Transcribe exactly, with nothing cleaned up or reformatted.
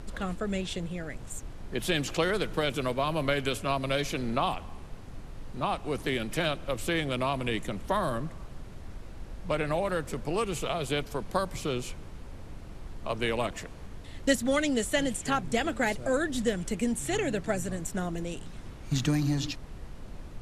confirmation hearings. It seems clear that President Obama made this nomination not, not with the intent of seeing the nominee confirmed, but in order to politicize it for purposes of the election. This morning, the Senate's top Democrat urged them to consider the president's nominee. He's doing his job.